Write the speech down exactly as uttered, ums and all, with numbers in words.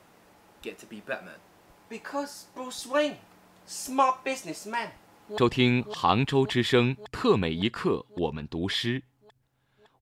get to be Batman? Because Bruce Wayne, smart businessman. 收听杭州之声特美一刻，我们读诗。